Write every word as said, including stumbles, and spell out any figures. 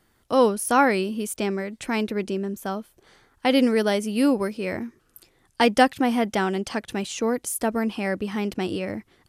"Oh, sorry," he stammered, trying to redeem himself. "I didn't realize you were here." I ducked my head down and tucked my short, stubborn hair behind my ear.